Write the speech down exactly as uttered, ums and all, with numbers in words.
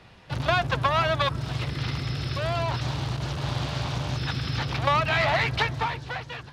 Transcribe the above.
At the bottom of... Oh. God, I hate confined spaces!